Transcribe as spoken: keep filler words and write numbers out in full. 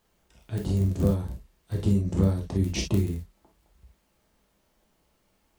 один два один два три четыре